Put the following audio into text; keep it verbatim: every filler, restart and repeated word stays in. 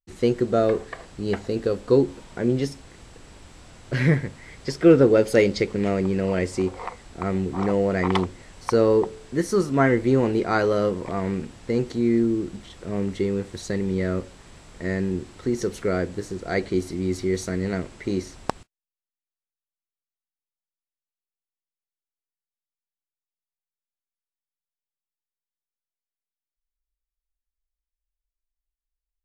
think about, when you think of, go, I mean, just, just go to the website and check them out, and you know what I see, um, you know what I mean. So, this was my review on the iLove. Um, thank you, um, Jalen, for sending me out, and please subscribe. This is I K C Vs here, signing out. Peace.